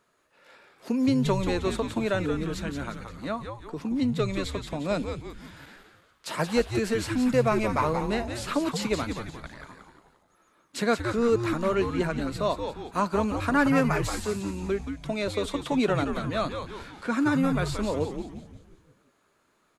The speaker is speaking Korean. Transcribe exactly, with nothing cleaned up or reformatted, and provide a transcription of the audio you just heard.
훈민정음에도 소통이라는 의미를 설명하거든요. 그 훈민정음의 소통은 자기의 뜻을 상대방의 마음에 사무치게 만드는 거예요. 제가 그 단어를 이해하면서 아 그럼 하나님의 말씀을 통해서 소통이 일어난다면 그 하나님의 말씀은 어,